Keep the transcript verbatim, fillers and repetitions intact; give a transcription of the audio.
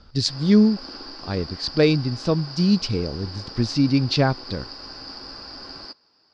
This view I have explained in some detail in the preceding chapter.